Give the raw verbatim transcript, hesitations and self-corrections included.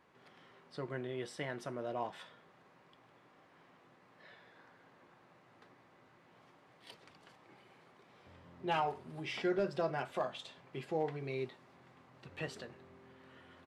So we're going to need to sand some of that off. Now, we should have done that first, before we made the piston.